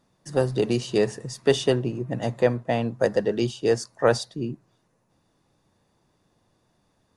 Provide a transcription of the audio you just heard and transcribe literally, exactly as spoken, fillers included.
This was delicious, especially when accompanied by the delicious crusty